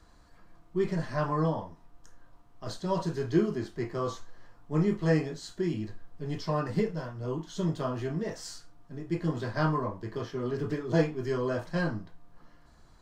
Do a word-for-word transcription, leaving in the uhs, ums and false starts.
we can hammer on. I started to do this because when you're playing at speed and you're trying to hit that note, sometimes you miss and it becomes a hammer on because you're a little bit late with your left hand.